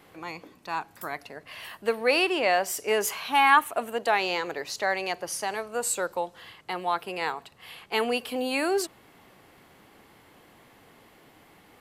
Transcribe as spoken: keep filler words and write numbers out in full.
my dot correct here. The radius is half of the diameter, starting at the center of the circle and walking out. And we can use